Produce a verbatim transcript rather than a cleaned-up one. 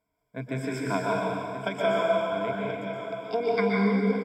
And this is Kyle. Hi, Kyle. Hi. And I'm